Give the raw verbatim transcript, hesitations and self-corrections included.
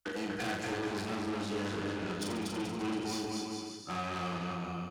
impact as numbers of twenty twenty points. Uh,